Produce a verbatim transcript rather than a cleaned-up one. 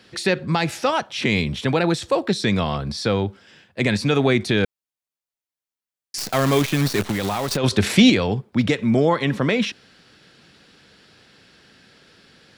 except my thought changed and what I was focusing on. So again, it's another way to our emotions. If we allow ourselves to feel, we get more information.